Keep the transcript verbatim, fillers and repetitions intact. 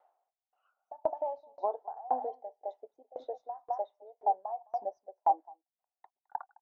Suffocation wurde vor allem durch das der spezifische Schlagzeugspiel von Mike Smith bekannt.